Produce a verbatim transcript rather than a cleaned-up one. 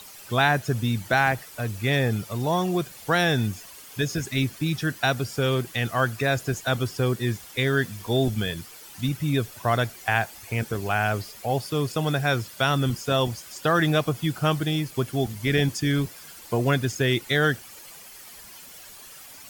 Glad to be back again, along with friends. This is a featured episode, and our guest this episode is Eric Goldman, V P of Product at Panther Labs. Also, someone that has found themselves starting up a few companies, which we'll get into. But wanted to say, Eric,